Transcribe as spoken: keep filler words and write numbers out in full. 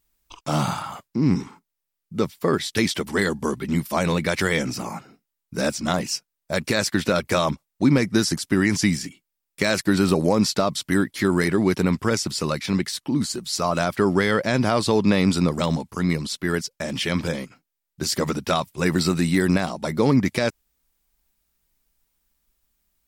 Ah, mmm. The first taste of rare bourbon you finally got your hands on. That's nice. At Caskers dot com, we make this experience easy. Caskers is a one-stop spirit curator with an impressive selection of exclusive, sought-after, rare, and household names in the realm of premium spirits and champagne. Discover the top flavors of the year now by going to Caskers.